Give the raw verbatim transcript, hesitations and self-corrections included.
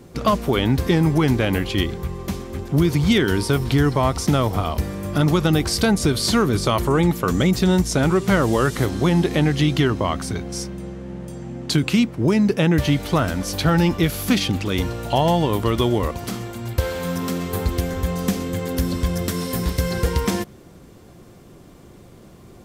Upwind in wind energy. With years of gearbox know-how and with an extensive service offering for maintenance and repair work of wind energy gearboxes. To keep wind energy plants turning efficiently all over the world.